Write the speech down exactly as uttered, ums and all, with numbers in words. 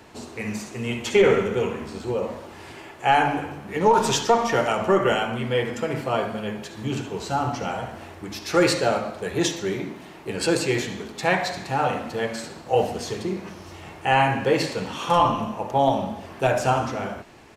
in, in the interior of the buildings as well. And in order to structure our program, we made a twenty-five minute musical soundtrack which traced out the history in association with text, Italian text, of the city, and based and hung upon that soundtrack